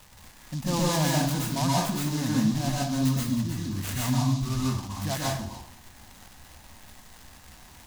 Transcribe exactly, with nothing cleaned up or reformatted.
Until then, Marcus Leader and Pat Middleton do come, Jackal.